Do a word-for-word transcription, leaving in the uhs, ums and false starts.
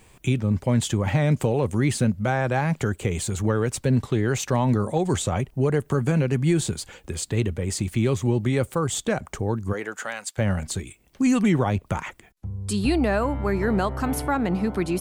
Edlin points to a handful of recent bad actor cases where it's been clear stronger oversight would have prevented abuses. This database, he feels, will be a first step toward greater transparency. We'll be right back. Do you know where your milk comes from and who produces